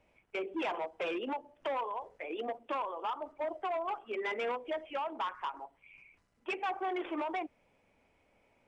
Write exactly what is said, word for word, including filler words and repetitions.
decíamos, pedimos todo, pedimos todo, vamos por todo y en la negociación bajamos. ¿Qué pasó en ese momento?